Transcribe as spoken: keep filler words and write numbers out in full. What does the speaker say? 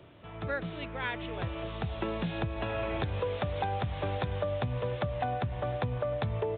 Berkeley graduates.